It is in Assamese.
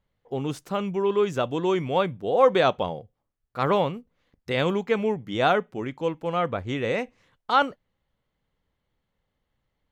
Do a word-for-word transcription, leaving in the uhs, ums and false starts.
অনুষ্ঠানবোৰলৈ যাবলৈ মই বৰ বেয়া পাওঁ কাৰণ তেওঁলোকে মোৰ বিয়াৰ পৰিকল্পনাৰ বাহিৰে আন